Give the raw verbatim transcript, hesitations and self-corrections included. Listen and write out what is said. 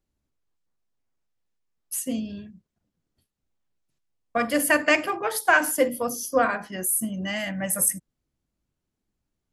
Sim. Pode ser até que eu gostasse se ele fosse suave, assim, né? Mas assim,